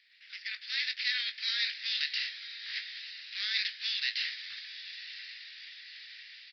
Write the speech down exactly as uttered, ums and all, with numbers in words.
He's gonna play the piano blindfolded. Blindfolded.